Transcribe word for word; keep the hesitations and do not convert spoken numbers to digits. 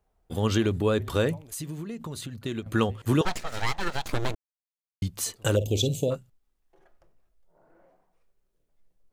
Ranger le bois est prêt. Si vous voulez consulter le plan, vous le retrouverez dans votre magasin. À la prochaine fois.